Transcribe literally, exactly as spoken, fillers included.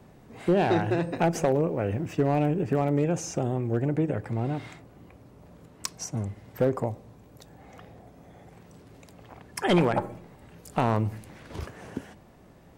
Yeah, absolutely. If you want to, if you want to meet us, um, we're going to be there. Come on up. So very cool. Anyway, um,